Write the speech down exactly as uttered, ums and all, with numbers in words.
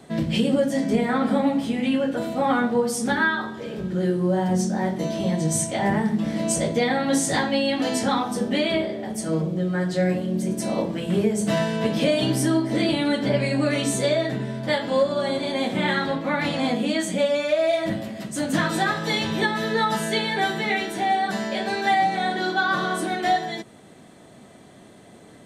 He was a down-home cutie with a farm boy smile, big blue eyes like the Kansas sky. Sat down beside me and we talked a bit. I told him my dreams, he told me his. Became so clear with every word he said. That boy didn't have a brain in his head. Sometimes I think I'm lost in a fairy tale in the land of Oz where nothing